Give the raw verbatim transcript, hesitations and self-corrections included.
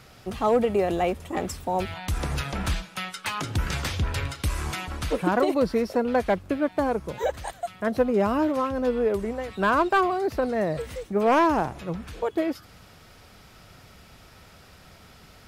How did your life transform? கரும்பு சீசன்ல கட்டுக்கட்டா இருக்கும். நான் சொன்னேன் யார் வாங்கினது அப்படின்னா நான் தான் வாங்க சொன்னேன். இங்க வா ரொம்ப டேஸ்ட்.